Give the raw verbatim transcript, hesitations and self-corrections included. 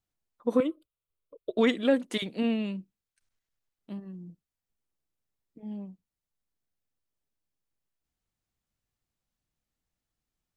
อุ้ยอุ้ยเรื่องจริงอืมอืมอืม